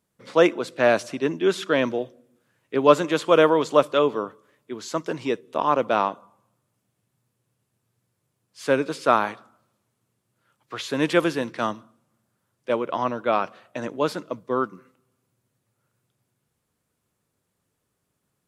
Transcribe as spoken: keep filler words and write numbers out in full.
The plate was passed. He didn't do a scramble. It wasn't just whatever was left over. It was something he had thought about. Set it aside. A percentage of his income that would honor God. And it wasn't a burden.